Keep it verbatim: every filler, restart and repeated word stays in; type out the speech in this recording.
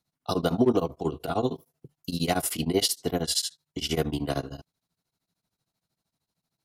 Al damunt el portal hi ha finestres geminades.